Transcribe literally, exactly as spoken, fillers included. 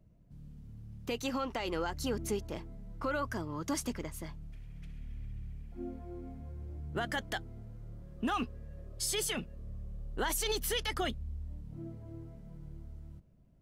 敵本体の脇をついてコローカンを落としてください。分かった。ノン、シシュン、わしについてこい。